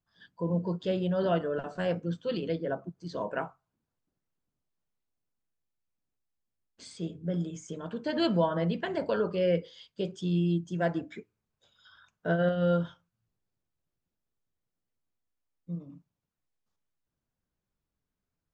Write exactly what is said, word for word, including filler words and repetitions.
con un cucchiaino d'olio la fai abbrustolire e gliela butti sopra. Sì, bellissima. Tutte e due buone, dipende quello che, che ti, ti va di più. Eh, mm.